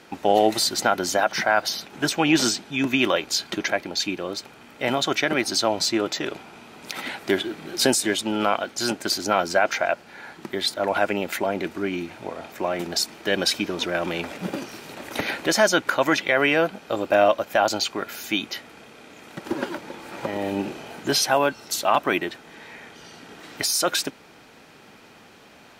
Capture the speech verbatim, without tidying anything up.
bulbs. It's not the zap traps. This one uses U V lights to attract the mosquitoes, and also generates its own C O two. There's, since there's not, this, isn't, this is not a zap trap, there's, I don't have any flying debris or flying mos dead mosquitoes around me. This has a coverage area of about a thousand square feet, and this is how it's operated. It sucks the